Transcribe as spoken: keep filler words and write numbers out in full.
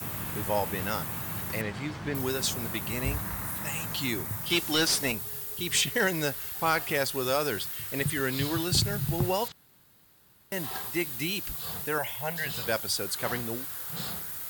we've all been on. And if you've been with us from the beginning, thank you. Keep listening. Keep sharing the podcast with others. And if you're a newer listener, well, welcome and dig deep. There are hundreds of episodes covering the